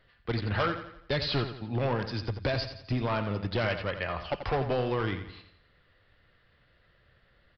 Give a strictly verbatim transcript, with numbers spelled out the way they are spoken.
but he's been hurt. Dexter Lawrence is the best D lineman of the Giants right now. A Pro Bowler. He,